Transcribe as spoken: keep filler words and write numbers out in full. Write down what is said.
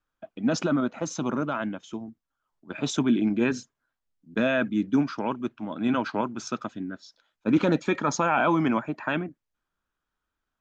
الناس لما بتحس بالرضا عن نفسهم وبيحسوا بالانجاز، ده بيديهم شعور بالطمأنينة وشعور بالثقة في النفس. فدي كانت فكرة صايعة قوي من وحيد حامد.